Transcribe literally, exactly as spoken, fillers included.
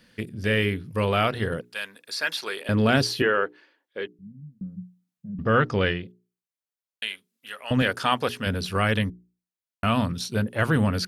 they roll out here, then essentially, unless you're at Berkeley, your only accomplishment is writing notes, then everyone is